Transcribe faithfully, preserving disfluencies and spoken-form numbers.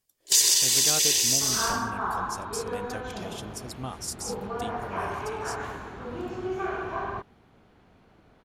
They regarded many dominant concepts and interpretations as masks for deeper realities.